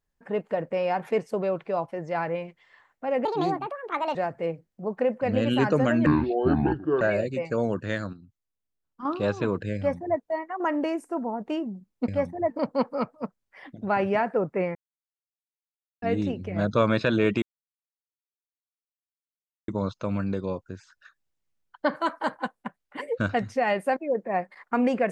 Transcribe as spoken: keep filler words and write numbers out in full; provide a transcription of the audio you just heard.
क्रिप करते हैं यार, फिर सुबह उठ के ऑफिस जा रहे हैं। पर अगर नहीं होता तो हम पागल हो जाते, वो क्रिप करने के मेनली साथ तो साथ मंडे हमें होता है कि होते हैं। क्यों उठे हम, कैसे हाँ, उठे हम। कैसे लगता है ना, मंडेज तो बहुत ही हम कैसे लगता वाहियात होते हैं। पर ठीक जी, है। मैं तो हमेशा लेट ही पहुंचता हूँ मंडे को ऑफिस। अच्छा, ऐसा भी होता है, हम नहीं कर